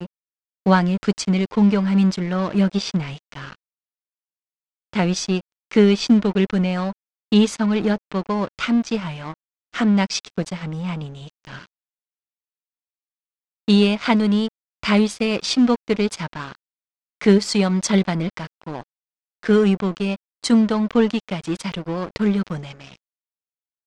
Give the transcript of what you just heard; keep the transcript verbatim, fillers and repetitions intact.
왕의 부친을 공경함인 줄로 여기시나이까. 다윗이 그 신복을 보내어 이 성을 엿보고 탐지하여 함락시키고자 함이 아니니까. 이에 한운이 다윗의 신복들을 잡아 그 수염 절반을 깎고 그 의복에 중동 볼기까지 자르고 돌려보내매